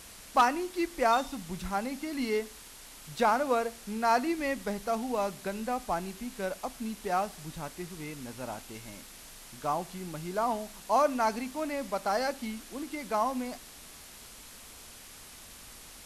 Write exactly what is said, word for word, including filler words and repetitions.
पानी की प्यास बुझाने के लिए जानवर नाली में बहता हुआ गंदा पानी पीकर अपनी प्यास बुझाते हुए नजर आते हैं। गांव की महिलाओं और नागरिकों ने बताया कि उनके गांव में